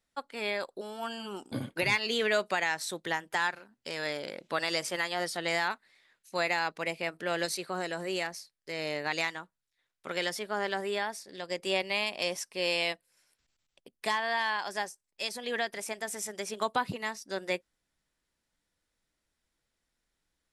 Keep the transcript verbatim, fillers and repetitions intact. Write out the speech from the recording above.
Creo que un gran libro para suplantar, eh, ponerle Cien años de soledad, fuera, por ejemplo, Los hijos de los días de Galeano. Porque Los hijos de los días lo que tiene es que cada, o sea, es un libro de trescientas sesenta y cinco páginas donde